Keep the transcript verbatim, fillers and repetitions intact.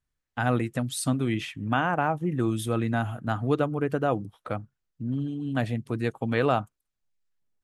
Ali tem um sanduíche maravilhoso ali na, na Rua da Mureta da Urca. Hum, a gente podia comer lá.